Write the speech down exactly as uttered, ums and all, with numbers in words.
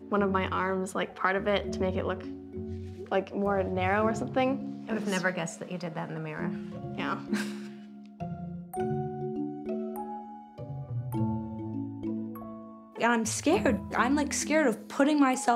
one of my arms, like part of it, to make it look like more narrow or something. I would have never guessed that you did that in the mirror. Yeah. I'm scared. I'm like scared of putting myself